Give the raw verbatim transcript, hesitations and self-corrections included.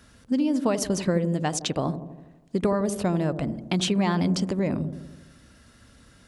Lydia's voice was heard in the vestibule. The door was thrown open, and she ran into the room.